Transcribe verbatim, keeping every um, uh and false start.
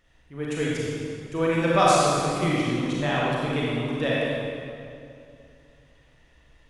You retreated, joining the bustle of confusion which now was beginning on the deck.